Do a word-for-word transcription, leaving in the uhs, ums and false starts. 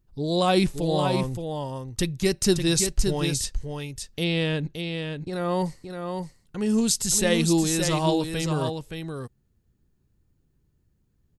lifelong, lifelong to get to, to this get to point, this point, and and you know, you know, I mean, who's to I say mean, who's who to is say a Hall of Famer? A Hall of Famer?